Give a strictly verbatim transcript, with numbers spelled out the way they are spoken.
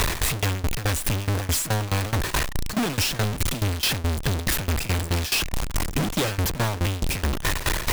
figyelmi keresztényember számára különösen fényesen tűnik fel a kérdés. Mit jelent ma a béke?